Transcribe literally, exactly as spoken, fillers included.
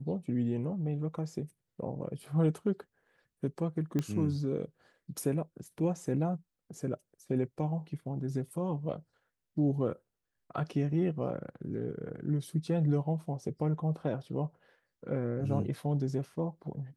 Bon, tu lui dis non, mais il va casser. Alors, euh, tu vois le truc? C'est pas quelque Hmm. chose. euh, c'est là, toi, c'est là, c'est là, c'est les parents qui font des efforts euh, pour euh, acquérir euh, le, le soutien de leur enfant. C'est pas le contraire, tu vois. Euh, genre, Hmm. ils font des efforts pour